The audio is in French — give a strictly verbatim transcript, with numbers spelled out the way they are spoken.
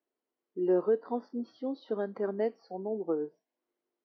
Les retransmissions sur Internet sont nombreuses.